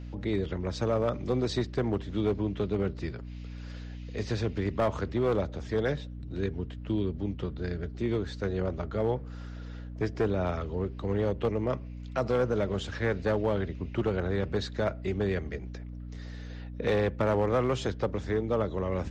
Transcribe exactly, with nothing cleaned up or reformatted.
OK de reemplazar, donde existen multitud de puntos de vertido. Este es el principal objetivo de las actuaciones de multitud de puntos de vertido que se están llevando a cabo desde la comunidad autónoma a través de la Consejería de Agua, Agricultura, Ganadería, Pesca y Medio Ambiente. Eh, para abordarlos se está procediendo a la colaboración